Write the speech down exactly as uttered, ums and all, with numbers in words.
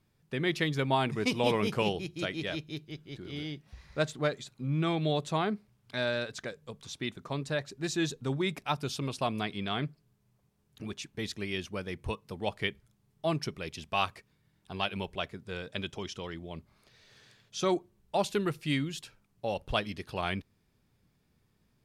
They may change their mind, but it's Lawler and Cole. It's like, yeah. Let's waste no more time. Uh, let's get up to speed for context. This is the week after SummerSlam ninety-nine, which basically is where they put the rocket on Triple H's back and light him up like at the end of Toy Story one. So Austin refused, or politely declined,